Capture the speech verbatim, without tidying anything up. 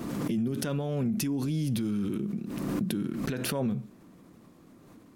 et notamment une théorie de, de plateforme